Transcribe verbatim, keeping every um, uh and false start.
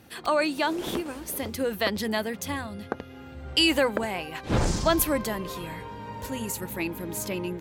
or a young hero sent to avenge another town. Either way, once we're done here, please refrain from staining